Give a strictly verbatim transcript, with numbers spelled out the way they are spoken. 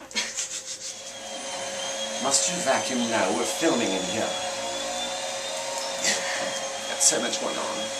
Must you vacuum now? We're filming in here. Got so much going on.